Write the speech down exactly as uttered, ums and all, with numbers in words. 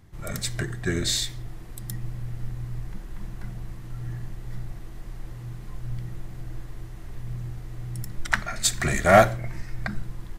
Let's pick this. Let's play that.